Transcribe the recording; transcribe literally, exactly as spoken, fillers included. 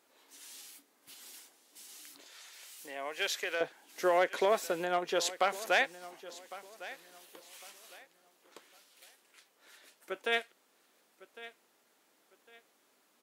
Now I'll just get a dry cloth and then I'll just buff that. But that, but that, but that.